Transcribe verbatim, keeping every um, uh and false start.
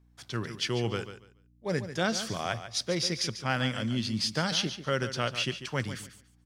to reach orbit. When it does fly, SpaceX are planning on using Starship prototype ship twenty